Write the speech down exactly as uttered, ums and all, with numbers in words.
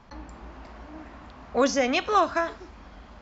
уже неплохо